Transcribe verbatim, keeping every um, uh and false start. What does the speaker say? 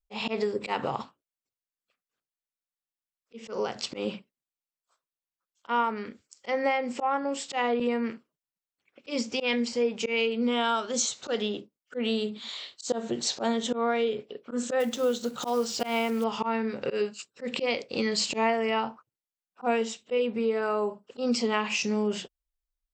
ahead of the Gabba. If it lets me. Um, and then final stadium is the M C G. Now, this is pretty, pretty self-explanatory. Referred to as the Coliseum, the home of cricket in Australia, hosts B B L, internationals,